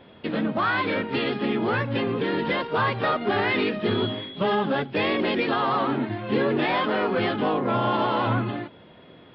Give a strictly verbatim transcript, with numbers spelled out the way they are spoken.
Even while you're busy working, do just like the birdies do. Though the day may be long, you never will go wrong.